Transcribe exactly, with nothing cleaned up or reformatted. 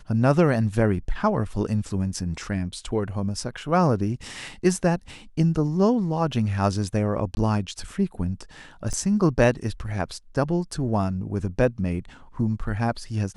Another and very powerful influence in tramps toward homosexuality is that in the low lodging houses they are obliged to frequent, a single bed is perhaps double to one with a bedmate whom perhaps he has